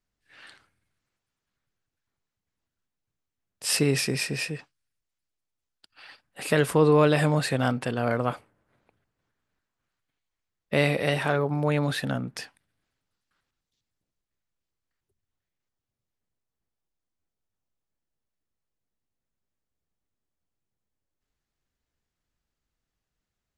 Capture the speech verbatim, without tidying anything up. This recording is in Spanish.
Sí, sí, sí, sí. Es que el fútbol es emocionante, la verdad. Es, es algo muy emocionante.